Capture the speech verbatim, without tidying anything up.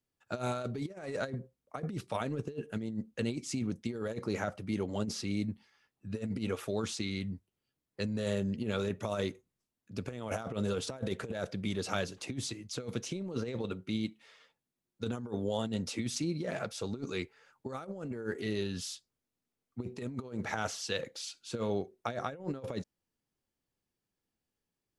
Uh, but yeah, I, I, I'd be fine with it. I mean, an eight seed would theoretically have to beat a one seed, then beat a four seed. And then, you know, they'd probably, depending on what happened on the other side, they could have to beat as high as a two seed. So if a team was able to beat the number one and two seed, yeah, absolutely. Where I wonder is with them going past six. So I, I don't know if I